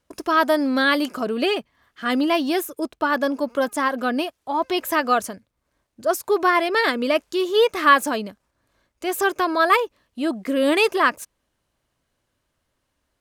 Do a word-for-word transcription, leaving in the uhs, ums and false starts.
उत्पादन मालिकहरूले हामीलाई यस उत्पादनको प्रचार गर्ने अपेक्षा गर्छन् जसको बारेमा हामीलाई केही थाहा छैन, त्यसर्थ मलाई यो घृणित लाग्छ।